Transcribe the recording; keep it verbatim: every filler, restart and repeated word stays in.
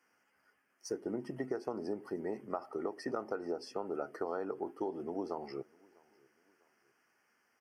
Cette multiplication des imprimés marque l'occidentalisation de la querelle autour de nouveaux enjeux.